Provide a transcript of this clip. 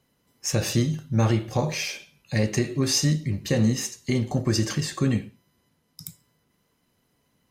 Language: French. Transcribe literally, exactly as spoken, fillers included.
Sa fille, Marie Proksch, a été aussi une pianiste et une compositrice connue.